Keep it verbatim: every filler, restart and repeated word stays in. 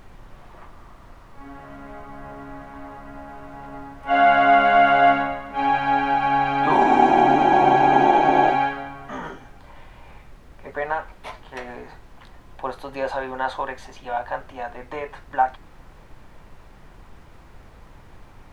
Qué pena que por estos días ha habido una sobre excesiva cantidad de Death Black.